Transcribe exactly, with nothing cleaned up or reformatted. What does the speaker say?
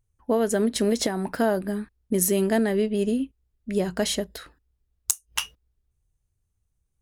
wabazamu kimwe kya mukaaga nizingana bibiri byakashatu.